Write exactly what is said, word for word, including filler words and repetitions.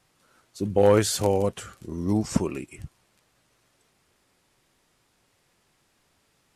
the boy thought ruefully.